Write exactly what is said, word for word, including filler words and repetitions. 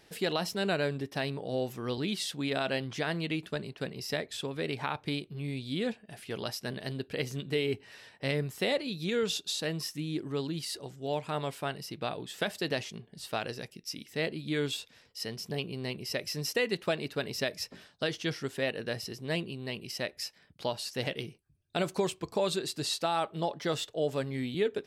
If you're listening around the time of release, we are in January twenty twenty-six, so a very happy new year if you're listening in the present day. Um, thirty years since the release of Warhammer Fantasy Battles fifth edition, as far as I could see. thirty years since nineteen ninety-six. Instead of twenty twenty-six, let's just refer to this as nineteen ninety-six plus thirty. And of course, because it's the start not just of a new year, but